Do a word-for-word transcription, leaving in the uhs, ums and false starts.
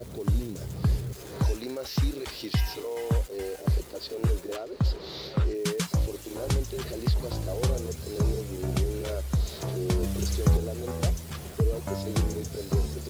Colima. Colima sí registró eh, afectaciones graves. Eh, afortunadamente en Jalisco hasta ahora no tenemos ninguna eh, cuestión que lamentar, pero hay que seguir muy pendientes.